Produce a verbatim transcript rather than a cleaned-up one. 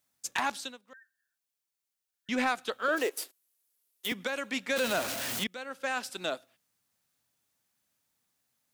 It's absent of grace. You have to earn it. You better be good enough. You better fast enough.